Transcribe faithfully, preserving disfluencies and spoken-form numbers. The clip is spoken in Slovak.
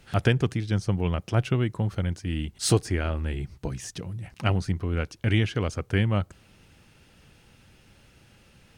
A tento týždeň som bol na tlačovej konferencii sociálnej poisťovne. A musím povedať, riešila sa téma,